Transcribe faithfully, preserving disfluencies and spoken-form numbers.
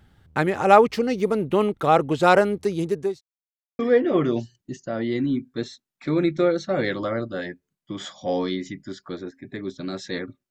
امہِ علاوٕ چھُنہٕ یِمن دۄن کارگُزارن تہٕ یِہنٛدِ دٔسۍ Bueno, bro, está bien y pues qué bonito saber, la verdad, de tus hobbies y tus cosas que te gustan hacer.